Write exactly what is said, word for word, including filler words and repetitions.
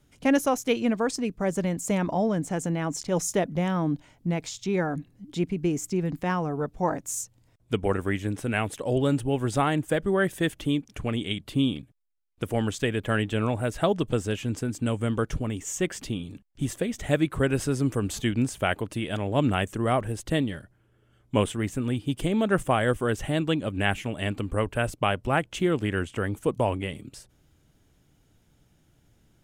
Kennesaw State University President Sam Olens has announced he'll step down next year. G P B's Stephen Fowler reports. The Board of Regents announced Olens will resign February fifteenth, twenty eighteen. The former state attorney general has held the position since November twenty sixteen. He's faced heavy criticism from students, faculty, and alumni throughout his tenure. Most recently, he came under fire for his handling of national anthem protests by black cheerleaders during football games.